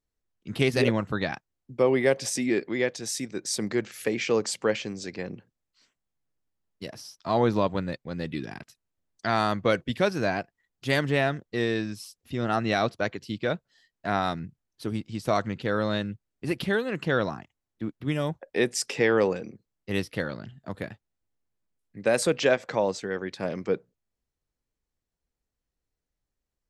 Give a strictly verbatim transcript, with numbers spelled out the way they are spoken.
in case yeah. anyone forgot. But we got to see it. We got to see the, some good facial expressions again. Yes, always love when they when they do that. Um, but because of that, Jam Jam is feeling on the outs back at Tika. Um, so he he's talking to Carolyn. Is it Carolyn or Caroline? Do do we know? It's Carolyn. It is Carolyn. Okay. That's what Jeff calls her every time, but